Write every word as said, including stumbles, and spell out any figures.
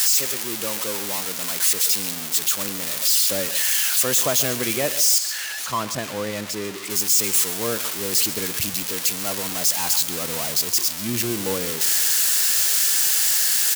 typically don't go longer than like fifteen to twenty minutes. But first question everybody gets, content-oriented, is it safe for work? We always keep it at a P G thirteen level unless asked to do otherwise. It's usually lawyers.